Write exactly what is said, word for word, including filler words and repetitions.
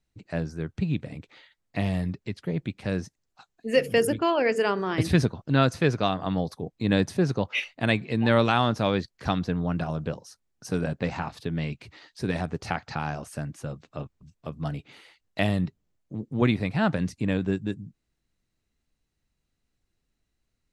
as their piggy bank. And it's great because is it physical we, or is it online? It's physical. No, it's physical. I'm, I'm old school. You know, it's physical. And I and their allowance always comes in one dollar bills, so that they have to make so they have the tactile sense of of of money. And what do you think happens? You know, the the